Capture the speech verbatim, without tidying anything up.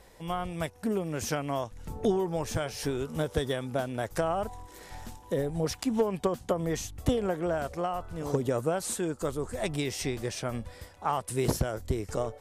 Meg különösen a ólmoseső ne tegyen benne kárt. Most kibontottam, és tényleg lehet látni, hogy a vesszők azok egészségesen átvészelték a